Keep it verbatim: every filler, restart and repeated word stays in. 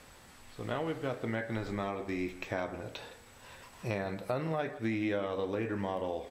So now we've got the mechanism out of the cabinet, and unlike the, uh, the later model